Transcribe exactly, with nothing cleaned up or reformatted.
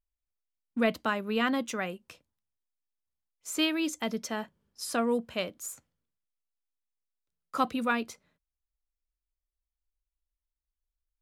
Read by Rhianna Drake. Series Editor Sorrel Pitts. Copyright